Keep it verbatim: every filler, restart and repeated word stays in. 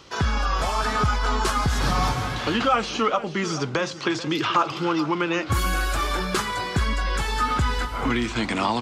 Are you guys sure Applebee's is the best place to meet hot, horny women at? What are you thinking, Oliver?